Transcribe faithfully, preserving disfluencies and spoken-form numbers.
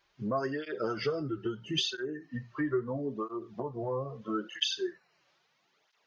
Marié à Jeanne de Tussé, il prit le nom de Baudouin de Tussé.